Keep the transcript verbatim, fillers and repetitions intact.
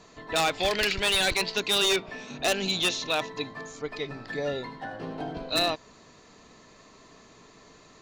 Die, four minutes remaining, I can still kill you. And he just left the freaking game. Uh.